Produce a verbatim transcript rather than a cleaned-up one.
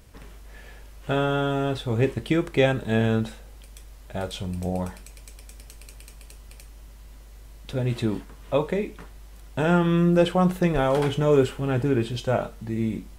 Uh, so hit the cube again and add some more. twenty-two. Okay. Um, there's one thing I always notice when I do this is that the